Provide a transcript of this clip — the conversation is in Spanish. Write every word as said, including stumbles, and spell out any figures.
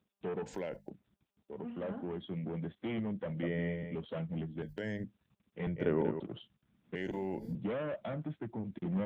Toro Flaco. Toro uh-huh. Flaco es un buen destino, también Los Ángeles del Ben, entre otros. Pero ya antes de continuar